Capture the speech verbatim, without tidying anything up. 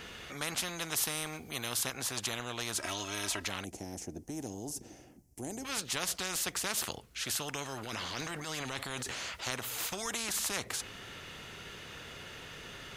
Mentioned in the same, you know, sentences generally as Elvis or Johnny Cash or the Beatles, Brenda was just as successful. She sold over one hundred million records, had forty-six